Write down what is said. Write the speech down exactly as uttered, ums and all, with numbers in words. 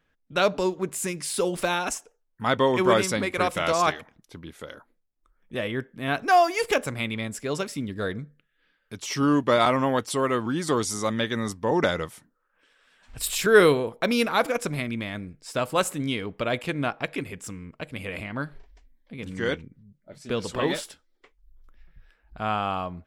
That boat would sink so fast. My boat would it probably sink pretty fast too, to be fair. Yeah, you're yeah, no, you've got some handyman skills. I've seen your garden. It's true, but I don't know what sort of resources I'm making this boat out of. That's true. I mean, I've got some handyman stuff, less than you, but I can uh, I can hit some. I can hit a hammer. I can good. I've seen build a post. It. Um,